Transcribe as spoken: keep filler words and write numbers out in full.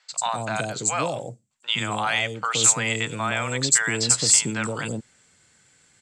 on, on that, that as well. well. You know, you know I, I personally, in my own experience, have seen that rent